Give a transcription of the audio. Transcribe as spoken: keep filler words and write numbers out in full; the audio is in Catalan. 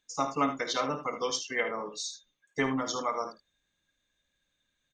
Està flanquejada per dos rierols, té una zona de